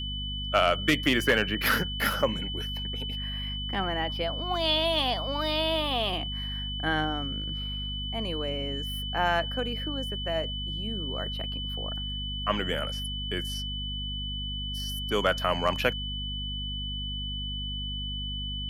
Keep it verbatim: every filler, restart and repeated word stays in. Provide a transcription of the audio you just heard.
uh, big penis energy coming with me. Coming at you. Wah, wah. Um. Anyways, uh, Cody, who is it that you are checking for? I'm gonna be honest. It's still that time where I'm checking.